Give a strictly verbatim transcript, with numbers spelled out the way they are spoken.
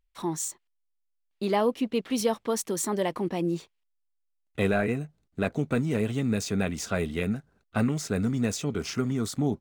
France. Il a occupé plusieurs postes au sein de la compagnie. L A L, la compagnie aérienne nationale israélienne, annonce la nomination de Shlomi Osmo au